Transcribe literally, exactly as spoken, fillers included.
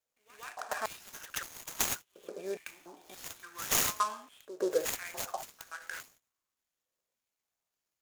You do